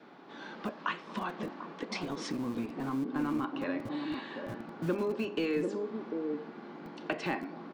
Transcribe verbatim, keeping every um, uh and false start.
But I thought that the T L C movie, and I'm and I'm not kidding, the movie is a ten.